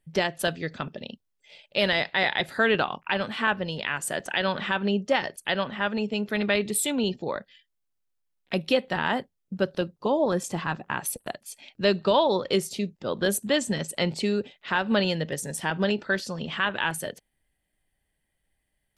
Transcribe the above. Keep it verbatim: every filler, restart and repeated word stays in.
debts of your company. And I, I, I've heard it all. I don't have any assets. I don't have any debts. I don't have anything for anybody to sue me for. I get that. But the goal is to have assets. The goal is to build this business and to have money in the business, have money personally, have assets.